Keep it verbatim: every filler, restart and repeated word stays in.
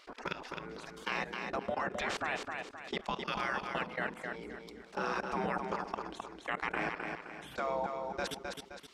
problems, and the more different people are on your team, uh, the more problems you're gonna have. So this, this, this